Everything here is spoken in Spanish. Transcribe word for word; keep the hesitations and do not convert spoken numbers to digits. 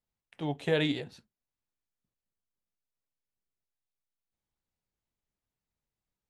¿Tú qué harías?